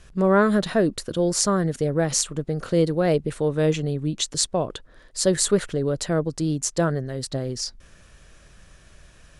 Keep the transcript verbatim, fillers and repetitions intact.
Morin had hoped that all sign of the arrest would have been cleared away before Virginie reached the spot, so swiftly were terrible deeds done in those days.